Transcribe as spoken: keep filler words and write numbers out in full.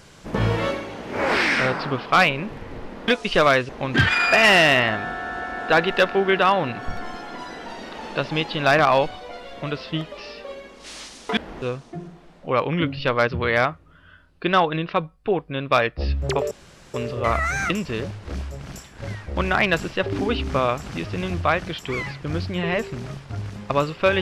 äh, zu befreien. Glücklicherweise. Und bam! Da geht der Vogel down. Das Mädchen leider auch. Und es fliegt... Oder unglücklicherweise wohl eher. Genau, in den verbotenen Wald auf unserer Insel. Und nein, das ist ja furchtbar. Sie ist in den Wald gestürzt. Wir müssen ihr helfen. Aber so völlig